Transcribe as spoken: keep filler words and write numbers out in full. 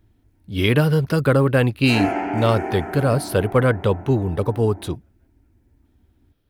ఏడాదంతా గడవడానికి నా దగ్గర సరిపడా డబ్బు ఉండకపోవచ్చు.